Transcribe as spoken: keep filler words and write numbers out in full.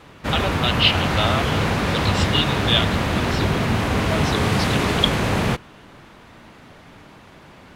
Allem Anschein nach wird das Regelwerk so, also